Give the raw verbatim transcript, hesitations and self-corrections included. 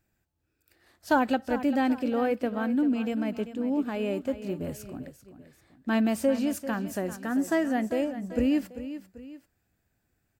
So అట్లా ప్రతి దానికి లో అయితే వన్, మీడియం అయితే టూ, హై అయితే త్రీ వేసుకోండి. My message is concise. Concise అంటే బ్రీఫ్